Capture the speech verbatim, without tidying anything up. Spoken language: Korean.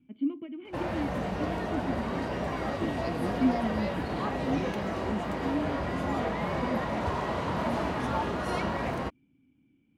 주목받은 환경